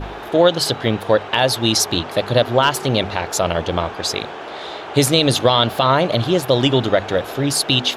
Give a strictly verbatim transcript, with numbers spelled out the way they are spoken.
for the Supreme Court as we speak that could have lasting impacts on our democracy. His name is Ron Fine, and he is the legal director at Free Speech